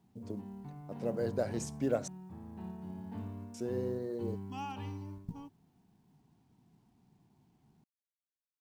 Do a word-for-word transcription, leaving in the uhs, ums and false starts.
através da respiração. Você